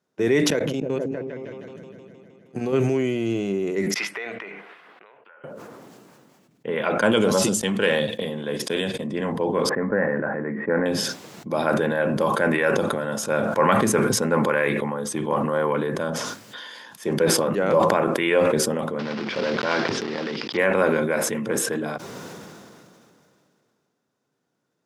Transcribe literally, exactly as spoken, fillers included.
derecha aquí no es, no es muy existente. Eh, acá lo que pasa sí. siempre en la historia argentina un poco, siempre en las elecciones vas a tener dos candidatos que van a ser, por más que se presenten por ahí, como decís vos, nueve boletas, siempre son ya. dos partidos que son los que van a luchar acá, que sería la izquierda, que acá siempre se la